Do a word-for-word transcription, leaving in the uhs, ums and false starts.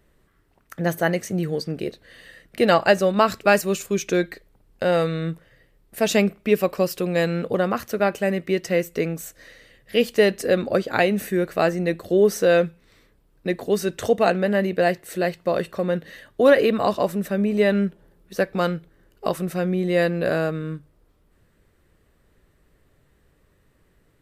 dass da nichts in die Hosen geht. Genau, also macht Weißwurstfrühstück, ähm, verschenkt Bierverkostungen oder macht sogar kleine Biertastings, richtet ähm, euch ein für quasi eine große, eine große Truppe an Männern, die vielleicht, vielleicht bei euch kommen oder eben auch auf ein Familien, wie sagt man, auf ein Familien, ähm,